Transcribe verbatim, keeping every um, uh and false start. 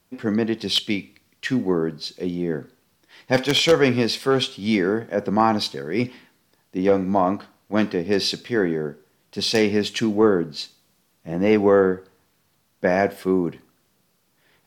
permitted to speak two words a year. After serving his first year at the monastery, the young monk went to his superior to say his two words, and they were bad food.